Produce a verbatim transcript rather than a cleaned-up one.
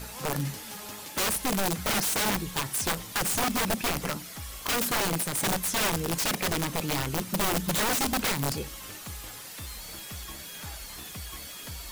Testi di Rossana Di Fazio e Silvia Di Pietro. Consulenza, selezione e ricerca dei materiali di Giusy Di Gangi.